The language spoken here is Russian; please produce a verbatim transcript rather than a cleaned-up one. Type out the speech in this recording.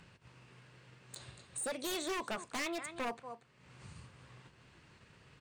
Сергей Жуков, танец поп.